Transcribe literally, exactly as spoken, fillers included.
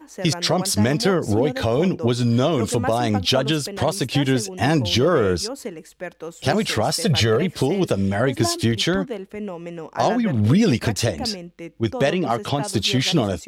His Trump's mentor, Roy Cohn, was known for buying judges, prosecutors, and jurors. Can we trust a jury pool with America's future? Are we really content with betting our Constitution on a